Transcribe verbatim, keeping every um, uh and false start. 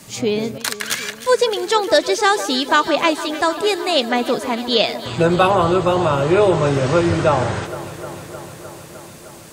群。附近民众得知消息，发挥爱心到店内买走餐点，能帮忙就帮忙，因为我们也会遇到。